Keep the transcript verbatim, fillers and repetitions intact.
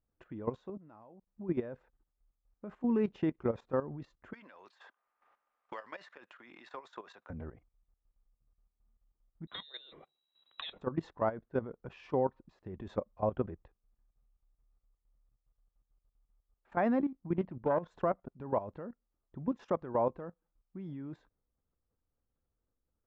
three also, now we have a full H A cluster with three nodes, where MySQL three is also a secondary. We can describe to have a short status out of it. Finally, we need to bootstrap the router. To bootstrap the router, we use